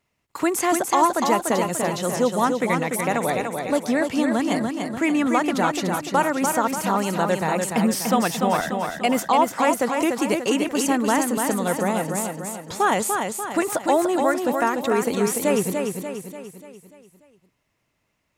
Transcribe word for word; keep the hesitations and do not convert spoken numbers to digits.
Quince has, Quince has all the jet-setting essentials you'll want for your next getaway, getaway. like European like linen, linen, premium luggage options, options buttery soft Italian leather bags, and, and so much more. more. And it's all and it's priced at fifty to eighty percent less than similar brands. brands. Plus, Plus Quince, Quince only works with factories that use safe.